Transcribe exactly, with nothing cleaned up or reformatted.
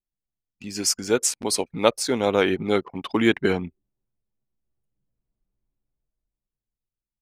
Dieses Gesetz muss auf nationaler Ebene kontrolliert werden.